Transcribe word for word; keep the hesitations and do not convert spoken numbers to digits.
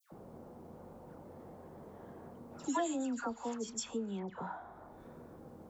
Более никакого детей не было.